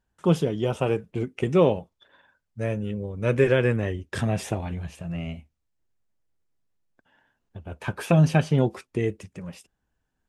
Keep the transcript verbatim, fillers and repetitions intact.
少しは癒されるけど、何も撫でられない悲しさはありましたね。だからたくさん写真送ってって言ってました。